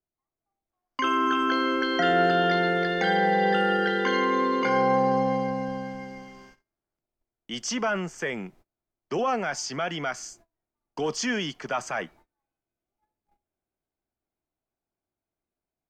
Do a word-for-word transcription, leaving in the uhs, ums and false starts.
いちばん線、ドアが閉まります。ご注意ください。